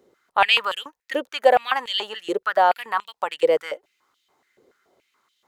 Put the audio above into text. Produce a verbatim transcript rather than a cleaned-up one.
அனைவரும் திருப்திகரமான நிலையில் இருப்பதாக நம்பப்படுகிறது.